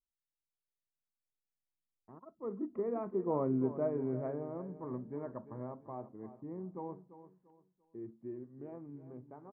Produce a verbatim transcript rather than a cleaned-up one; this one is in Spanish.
Ah, pues sí, quédate con el detalle. El detalle por lo tiene la capacidad para trescientos. Este, me, han- me están